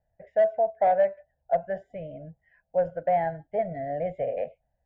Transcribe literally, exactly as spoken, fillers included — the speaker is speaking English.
successful product of the scene was the band Thin Lizzy.